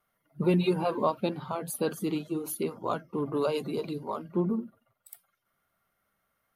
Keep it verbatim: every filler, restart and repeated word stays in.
When you have open heart surgery, you say, what to do I really want to do?